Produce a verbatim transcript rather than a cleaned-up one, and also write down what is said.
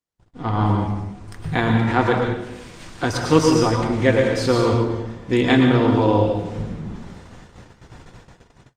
um, and have it as close as I can get it, so the end mill will